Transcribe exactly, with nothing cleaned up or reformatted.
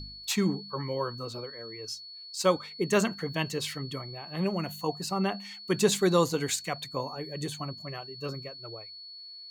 two or more of those other areas. So it doesn't prevent us from doing that. I don't want to focus on that, but just for those that are skeptical, I, I just want to point out it doesn't get in the way.